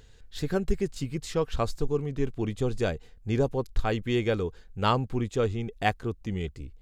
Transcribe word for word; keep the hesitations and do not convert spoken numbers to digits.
সেখান থেকে চিকিৎসক স্বাস্থ্যকর্মীদের পরিচর্যায় নিরাপদ ঠাঁই পেয়ে গেল নাম পরিচয়হীন একরত্তি মেয়েটি